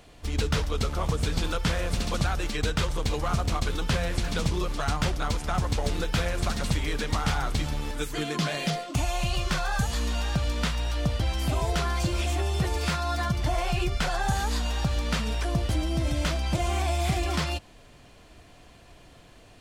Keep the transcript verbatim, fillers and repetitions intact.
Be the joke of the conversation the past, but now they get a dose of Lorana popping them tags. The hood frown, hope now it's styrofoam the glass. I can see it in my eyes, these that's really mad.